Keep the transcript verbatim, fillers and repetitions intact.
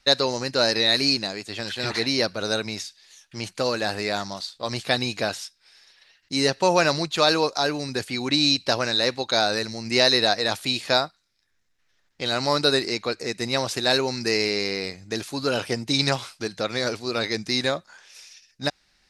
Era todo un momento de adrenalina, ¿viste? Yo, no- yo no quería perder mis, mis tolas, digamos, o mis canicas. Y después, bueno, mucho algo, álbum de figuritas, bueno, en la época del Mundial era, era fija. En algún momento te- eh, col- eh, teníamos el álbum de, del fútbol argentino, del torneo del fútbol argentino.